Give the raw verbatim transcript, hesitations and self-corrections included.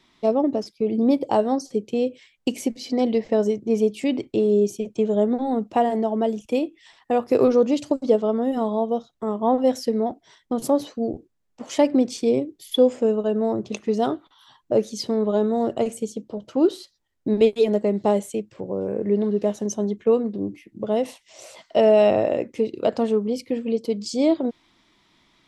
avant parce que limite avant c'était exceptionnel de faire des des études et c'était vraiment pas la normalité. Alors qu'aujourd'hui, je trouve qu'il y a vraiment eu un renvers- un renversement dans le sens où pour chaque métier, sauf euh, vraiment quelques-uns euh, qui sont vraiment accessibles pour tous, mais il n'y en a quand même pas assez pour euh, le nombre de personnes sans diplôme. Donc bref, Euh, que... attends, j'ai oublié ce que je voulais te dire.